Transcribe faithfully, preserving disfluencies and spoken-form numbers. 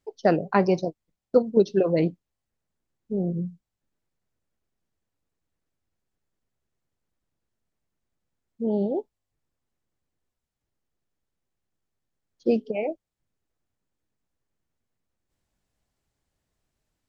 चलो आगे चलो, तुम पूछ लो भाई। हम्म। हम्म। ठीक है।